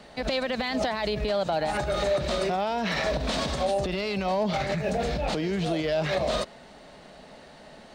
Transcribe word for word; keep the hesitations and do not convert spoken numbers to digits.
Your favorite events, or how do you feel about it? Uh, today, no, but usually, yeah.